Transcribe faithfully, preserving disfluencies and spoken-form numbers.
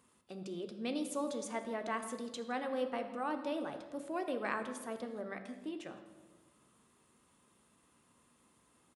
Indeed, many soldiers had the audacity to run away by broad daylight before they were out of sight of Limerick Cathedral.